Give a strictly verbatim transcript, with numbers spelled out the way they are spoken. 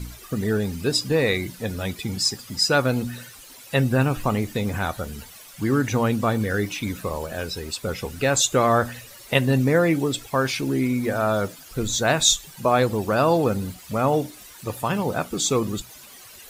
premiering this day in nineteen sixty-seven, and then a funny thing happened. We were joined by Mary Chieffo as a special guest star, and then Mary was partially uh, possessed by Laurel, and, well, the final episode was